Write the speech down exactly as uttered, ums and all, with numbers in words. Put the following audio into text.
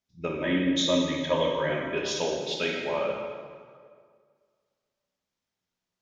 The main Sunday telegram is sold statewide.